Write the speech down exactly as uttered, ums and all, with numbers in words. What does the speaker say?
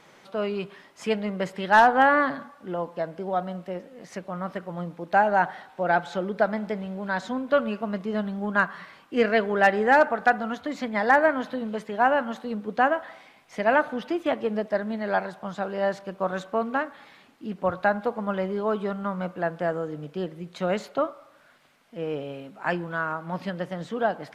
Estoy siendo investigada, lo que antiguamente se conoce como imputada, por absolutamente ningún asunto, ni he cometido ninguna irregularidad. Por tanto, no estoy señalada, no estoy investigada, no estoy imputada. Será la justicia quien determine las responsabilidades que correspondan y, por tanto, como le digo, yo no me he planteado dimitir. Dicho esto, eh, hay una moción de censura que está